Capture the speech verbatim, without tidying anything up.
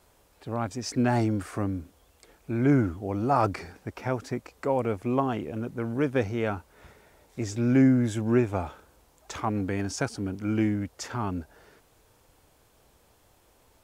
derives its name from Lugh or Lugh, the Celtic god of light, and that the river here is Lugh's River, Tun being a settlement, Lugh Tun.